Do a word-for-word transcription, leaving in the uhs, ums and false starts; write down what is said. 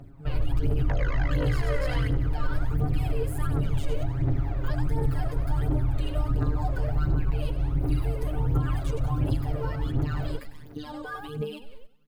લંબાવીને